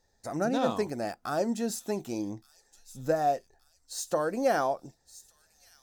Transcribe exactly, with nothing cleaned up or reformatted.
I'm not no. even thinking that. I'm just thinking that starting out,